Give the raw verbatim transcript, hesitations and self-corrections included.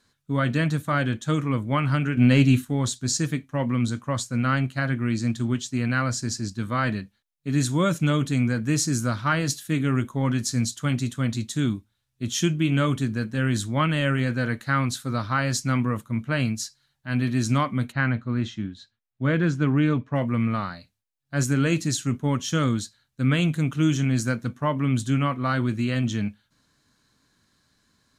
who identified a total of one hundred eighty-four specific problems across the nine categories into which the analysis is divided. It is worth noting that this is the highest figure recorded since twenty twenty-two. It should be noted that there is one area that accounts for the highest number of complaints, and it is not mechanical issues. Where does the real problem lie? As the latest report shows, the main conclusion is that the problems do not lie with the engine,